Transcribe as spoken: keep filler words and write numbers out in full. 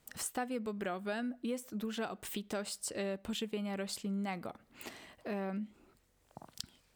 W stawie bobrowym jest duża obfitość pożywienia roślinnego.